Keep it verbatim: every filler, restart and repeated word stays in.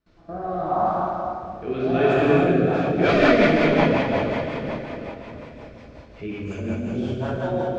It was nice to meet you. Hey,